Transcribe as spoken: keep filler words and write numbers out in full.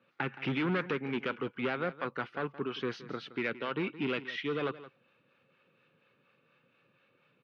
Adquirir una tècnica apropiada pel que fa al procés respiratori i l'acció de la